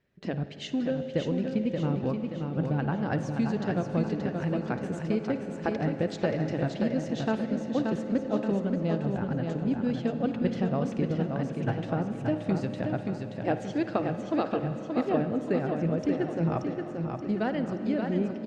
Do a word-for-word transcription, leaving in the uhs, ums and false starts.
Therapieschule der Uniklinik Marburg und war lange als Physiotherapeutin in einer Praxis tätig, hat einen Bachelor in Therapiewissenschaften und ist Mitautorin mehrerer Anatomiebücher und Mitherausgeberin eines Leitfadens der Physiotherapie. Herzlich willkommen, Herzlich willkommen. Wir freuen uns sehr, Sie heute hier zu haben. Wie war denn so Ihr Weg